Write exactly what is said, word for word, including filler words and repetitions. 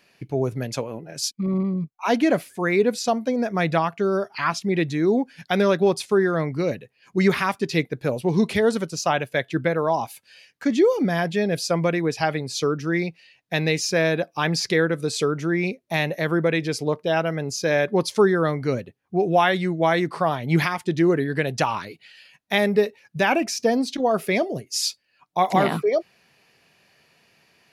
people with mental illness. Mm. I get afraid of something that my doctor asked me to do. And they're like, well, it's for your own good. Well, you have to take the pills. Well, who cares if it's a side effect? You're better off. Could you imagine if somebody was having surgery and they said, I'm scared of the surgery, and everybody just looked at them and said, well, it's for your own good. Well, why are you, why are you crying? You have to do it or you're going to die. And that extends to our families. Our, yeah. our families